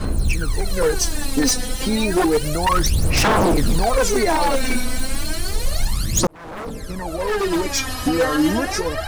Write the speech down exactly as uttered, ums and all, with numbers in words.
Ignorance is he who ignores, shocking, ignores reality. So in a world in which we are literally